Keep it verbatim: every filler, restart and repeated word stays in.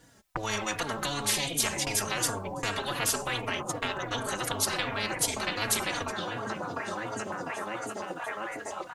我也我也不能够去讲清楚它是什么名字，不过它是卖奶茶的，然后可是同时还有卖鸡排，那鸡排很多。